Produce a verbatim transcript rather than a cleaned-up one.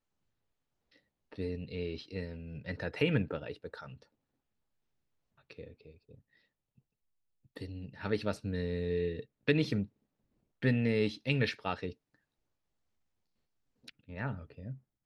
Bin ich im Entertainment-Bereich bekannt? Okay, okay, okay. Bin habe ich was mit bin ich im bin ich englischsprachig? Ja, okay.